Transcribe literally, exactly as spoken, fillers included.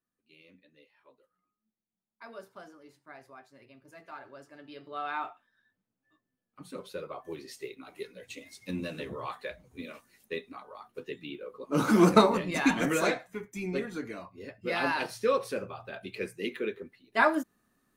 the game, and they held their own. I was pleasantly surprised watching that game because I thought it was going to be a blowout. I'm so upset about Boise State not getting their chance, and then they rocked it. You know, they not rocked, but they beat Oklahoma. Oklahoma, yeah, remember that? Like fifteen like, years ago. Yeah, but yeah. I'm, I'm still upset about that because they could have competed. That was